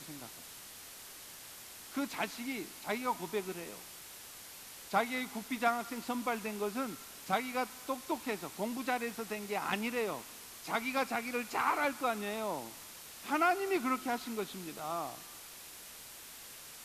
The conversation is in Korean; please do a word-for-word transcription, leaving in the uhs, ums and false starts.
생각합니다. 그 자식이 자기가 고백을 해요. 자기의 국비장학생 선발된 것은 자기가 똑똑해서 공부 잘해서 된 게 아니래요. 자기가 자기를 잘 알 거 아니에요. 하나님이 그렇게 하신 것입니다.